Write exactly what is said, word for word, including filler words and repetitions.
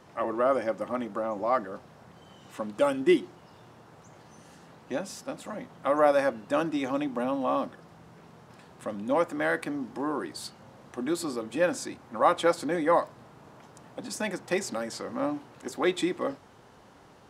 I would rather have the honey brown lager from Dundee. Yes, that's right. I would rather have Dundee honey brown lager from North American Breweries, producers of Genesee in Rochester, New York. I just think it tastes nicer, man. It's way cheaper.